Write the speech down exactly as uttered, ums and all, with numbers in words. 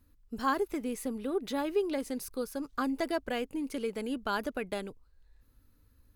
భారతదేశంలో driving licence కోసం అంతగా ప్రయత్నించలేదని బాధపడ్డాను.